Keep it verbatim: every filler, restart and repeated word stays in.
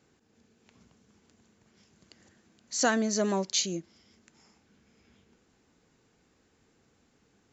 сами замолчи